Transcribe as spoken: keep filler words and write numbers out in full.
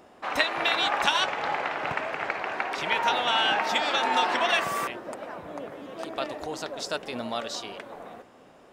点目にいった。決めたのはきゅうばんの久保です。キーパーと交錯したっていうのもあるし。